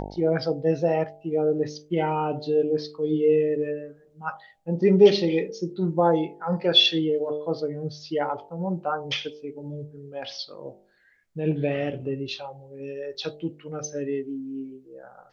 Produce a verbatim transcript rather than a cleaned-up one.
tipo, so, desertica, delle spiagge, delle scogliere, ma... mentre invece che se tu vai anche a scegliere qualcosa che non sia alta montagna, cioè sei comunque immerso nel verde, diciamo, che c'è tutta una serie di, eh,